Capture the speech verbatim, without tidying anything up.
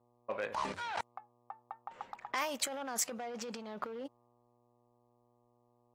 হবে। এই চলো না আজকে বাইরে যে ডিনার করি।